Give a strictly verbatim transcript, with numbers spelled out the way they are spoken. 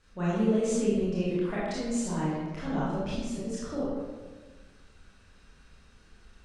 While he lay sleeping, David crept to his side and cut off a piece of his cloak.